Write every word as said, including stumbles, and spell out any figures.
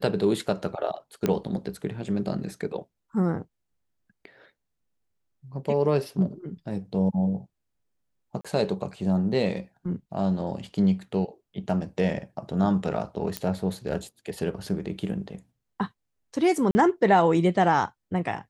食べて美味しかったから作ろうと思って作り始めたんですけど、はい。ガパオライスも、えっと、白菜とか刻んで、うん、あの、ひき肉と炒めて、あとナンプラーとオイスターソースで味付けすればすぐできるんで。あ、とりあえずもうナンプラーを入れたら、なんか